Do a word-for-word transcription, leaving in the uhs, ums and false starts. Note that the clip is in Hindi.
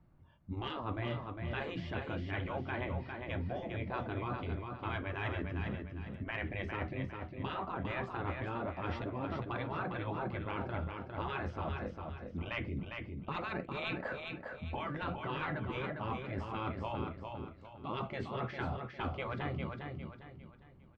माँ हमें दही शक्कर चाय योगा है कि वो मीठा करवा के हमें विदाई देती है। मेरे प्रिय साथी, माँ का ढेर सारा प्यार, आशीर्वाद और परिवार के लोगों की प्रार्थना हमारे साथ है। लेकिन लेकिन अगर एक गुड लक कार्ड भी आपके साथ हो तो आपकी सुरक्षा आपकी हो जाएगी हो जाएगी हो जाएगी हो जाएगी